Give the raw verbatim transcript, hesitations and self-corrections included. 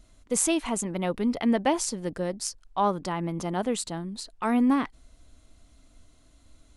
The safe hasn't been opened, and the best of the goods, all the diamonds and other stones, are in that.